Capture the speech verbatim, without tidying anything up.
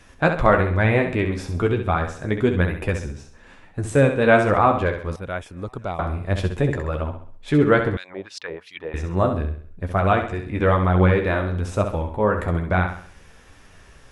At parting, my aunt gave me some good advice and a good many kisses, and said that as her object was that I should look about me and should think a little, she would recommend me to stay a few days in London, if I liked it, either on my way down into Suffolk or in coming back.